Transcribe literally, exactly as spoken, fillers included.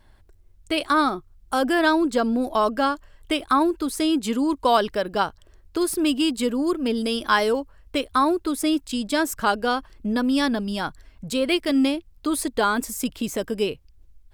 ते हां अगर अ'ऊं जम्मू औगा ते अ'ऊं तुसें ई जरूर काल करगा तुस मिगी जरूर मिलने ई आएओ ते अ'ऊं तुसें ई चीजां सखागा नमियां नमियां जेह्दे कन्नै तुस डांस सिक्खी सकगे